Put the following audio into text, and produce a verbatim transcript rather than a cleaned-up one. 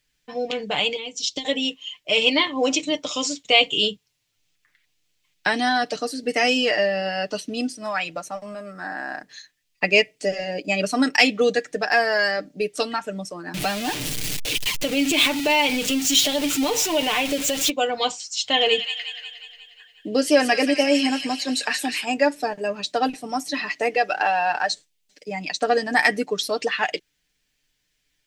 عمومًا بقى يعني عايزة تشتغلي آآ هنا، هو أنتِ كان التخصُّص بتاعِك إيه؟ انا التخصص بتاعي آه، تصميم صناعي. بصمم آه، حاجات، آه، يعني بصمم اي برودكت بقى بيتصنع في المصانع، فاهمه. طَب أنتِ حابة إنِّك أنتِ تشتغلي في مصر والّا عايزة تسافري برّه مصر تشتغلي؟ بصي، هو المجال بتاعي هنا في مصر مش احسن حاجه، فلو هشتغل في مصر هحتاج ابقى أش... يعني اشتغل ان انا ادي كورسات لحق